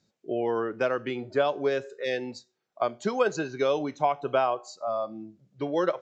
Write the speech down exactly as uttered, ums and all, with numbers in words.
or that are being dealt with. And um, two Wednesdays ago, we talked about um, the word